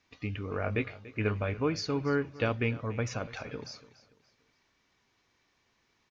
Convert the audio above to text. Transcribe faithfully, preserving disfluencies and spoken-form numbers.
into Arabic, either by voice-over, dubbing, or by subtitles.